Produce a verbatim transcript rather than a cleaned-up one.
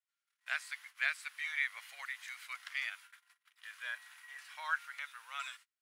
That's the, that's the beauty of a forty-two foot pin, is that it's hard for him to run and